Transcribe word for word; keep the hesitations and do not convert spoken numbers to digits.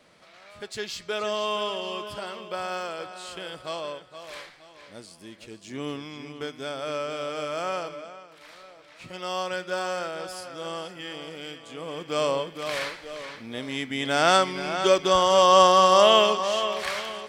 که چشم براتن بچه ها نزدیک جون بدم، کنار دستای جدا نمیبینم داداش